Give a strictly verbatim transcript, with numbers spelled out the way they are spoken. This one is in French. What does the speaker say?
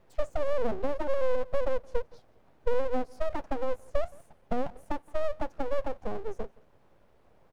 Tu salue le deux amendements identiques, numéros cent quatre-vingt-six et sept cent quatre-vingt-quatorze.